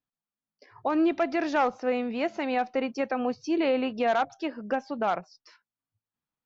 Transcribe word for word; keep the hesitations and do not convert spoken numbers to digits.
Он не поддержал своим весом и авторитетом усилия Лиги арабских государств.